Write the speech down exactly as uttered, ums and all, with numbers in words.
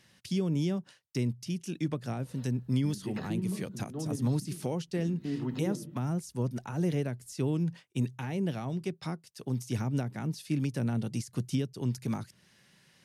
Pionier den titelübergreifenden Newsroom eingeführt hat. Also man muss sich vorstellen, erstmals wurden alle Redaktionen in einen Raum gepackt und die haben da ganz viel miteinander diskutiert und gemacht.